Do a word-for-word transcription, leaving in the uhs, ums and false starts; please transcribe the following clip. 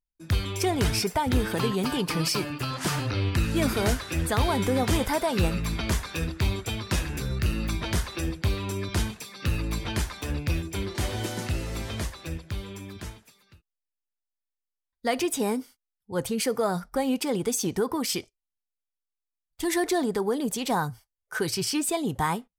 这里是大运河的原点城市，运河早晚都要为它代言。来之前，我听说过关于这里的许多故事。听说这里的文旅局长可是诗仙李白，